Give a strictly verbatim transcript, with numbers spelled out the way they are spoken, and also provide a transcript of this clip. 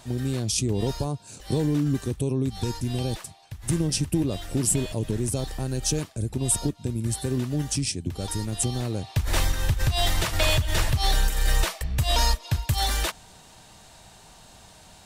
Mânia și Europa, rolul lucrătorului de tineret. Vino și tu la cursul autorizat A N C, recunoscut de Ministerul Muncii și Educației Naționale.